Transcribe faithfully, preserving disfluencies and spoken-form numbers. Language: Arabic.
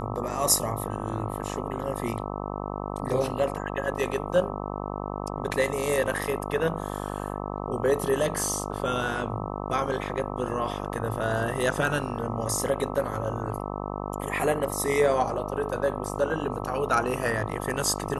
ببقى اسرع في ال- في الشغل اللي انا فيه. لو اه. شغلت حاجه هاديه جدا بتلاقيني ايه رخيت كده وبقيت ريلاكس، فبعمل الحاجات بالراحه كده. فهي فعلا مؤثره جدا على ال- الحاله النفسيه وعلى طريقه ادائك، بس ده اللي متعود عليها. يعني في ناس كتير